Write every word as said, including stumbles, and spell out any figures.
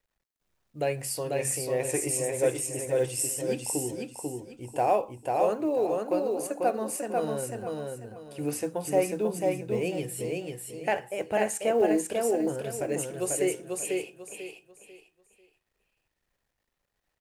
da insônia, da assim, insônia, né? Essa, assim, esses negócios esse negócio de ciclo, ciclo, ciclo e tal, e tal. Quando, quando, quando você tá numa semana, semana que você consegue, que você consegue dormir bem, assim, bem, assim, cara, é, parece que é, é parece outra que é semana, semana, parece que você, você, você, você